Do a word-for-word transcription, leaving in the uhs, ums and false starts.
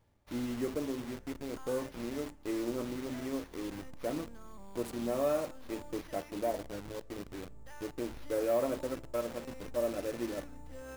Y yo cuando viví en Estados Unidos, eh, un amigo mío eh, mexicano cocinaba espectacular, o sea, no tiene idea. Yo que ahora me tengo que preparar casi por para la verga.